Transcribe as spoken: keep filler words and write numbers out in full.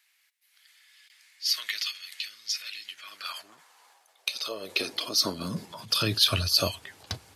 cent quatre-vingt-quinze allée du Barbaroux, quatre-vingt-quatre, trois cent vingt, Entraigues-sur-la-Sorgue